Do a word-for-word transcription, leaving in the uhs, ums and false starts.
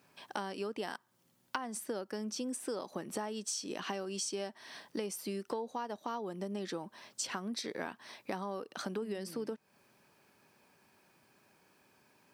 呃，有点暗色跟金色混在一起，还有一些类似于钩花的花纹的那种墙纸，然后很多元素都